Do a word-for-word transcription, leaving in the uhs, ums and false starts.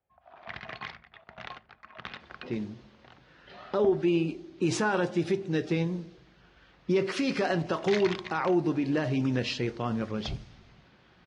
أو بإثارة فتنة يكفيك أن تقول أعوذ بالله من الشيطان الرجيم.